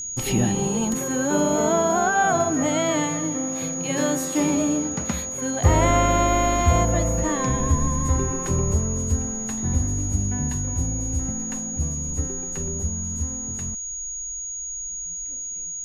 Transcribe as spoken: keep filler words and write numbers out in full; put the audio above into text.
führen.